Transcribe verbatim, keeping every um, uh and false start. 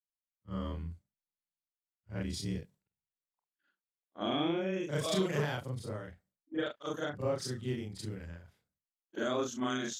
Um, how do you see it? I That's two and a half. I'm sorry. Yeah. Okay. Bucks are getting two and a half. Dallas minus